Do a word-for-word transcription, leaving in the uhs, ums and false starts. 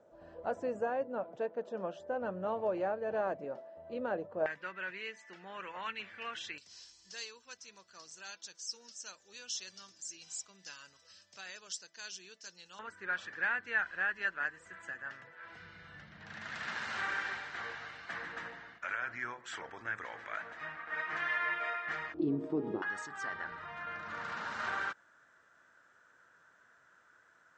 A svi zajedno čekat ćemo šta nam novo javlja radio. Ima li koja dobra vijest u moru onih loših? Da je uhvatimo kao zračak sunca u još jednom zimskom danu. Pa evo šta kažu jutarnje novosti vašeg radija, Radija dvadeset sedam. Radio Slobodna Evropa. Info dvadeset sedam.